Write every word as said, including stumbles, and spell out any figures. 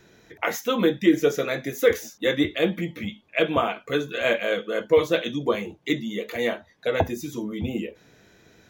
I still maintain since ninety-six. Yeah, the M P P, Emma, President, uh, uh, Professor Edubani, Eddie Kanya, ninety-six or we need.